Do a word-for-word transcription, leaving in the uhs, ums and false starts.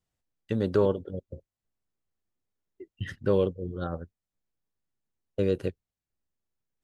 Değil mi? Doğru doğru. Doğru doğru abi. Evet evet.